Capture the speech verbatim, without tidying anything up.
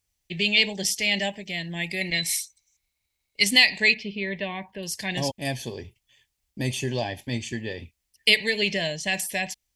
Being able to stand up again, my goodness. Isn't that great to hear, Doc? Those kind of... Oh, absolutely. Makes your life, makes your day. It really does. That's, that's